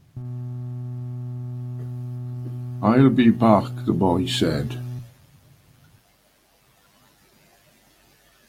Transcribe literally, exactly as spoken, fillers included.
"I'll be back," the boy said.